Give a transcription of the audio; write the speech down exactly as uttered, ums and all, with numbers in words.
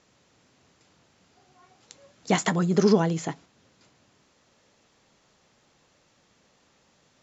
я с тобой не дружу алиса